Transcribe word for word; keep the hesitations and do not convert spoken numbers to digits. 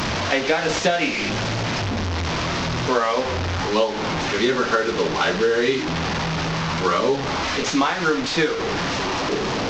I gotta study, bro. Well, have you ever heard of the library, bro? It's my room too.